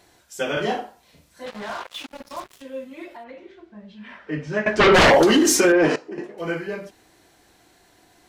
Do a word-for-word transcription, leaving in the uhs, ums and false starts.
Ça va bien? Très bien, je suis contente, je suis revenue avec le chauffage. Exactement, oui, c'est... on a vu un petit